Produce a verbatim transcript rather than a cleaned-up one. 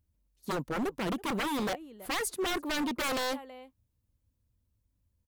என் பொண்ணு படிக்கவே இல்ல, ஃபர்ஸ்ட் மார்க் வாங்கிட்டாளே.